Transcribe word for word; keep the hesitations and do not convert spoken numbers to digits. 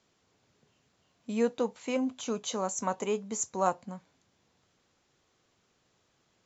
ютуб фильм чучело смотреть бесплатно